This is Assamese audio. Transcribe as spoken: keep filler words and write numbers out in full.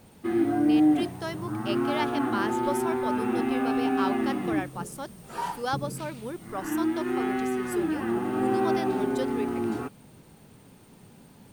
নেতৃত্বই মোক একেৰাহে পাঁচ বছৰ পদোন্নতিৰ বাবে আওকাণ কৰাৰ পাছত যোৱা বছৰ মোৰ প্ৰচণ্ড খং উঠিছিল যদিও কোনোমতে ধৈৰ্য ধৰি থাকিলোঁ।